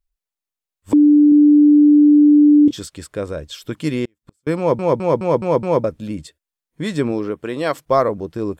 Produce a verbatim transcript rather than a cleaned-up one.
сказать, что Киреев по своему отлить, видимо, уже приняв пару бутылок